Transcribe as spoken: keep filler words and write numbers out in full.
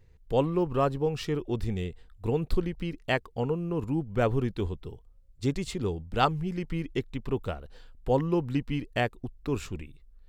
পল্লব রাজবংশের অধীনে গ্রন্থলিপির এক অনন্য রূপ ব্যবহৃত হত, যেটি ছিল ব্রাহ্মী লিপির একটি প্রকার, পল্লব লিপির এক উত্তরসূরি।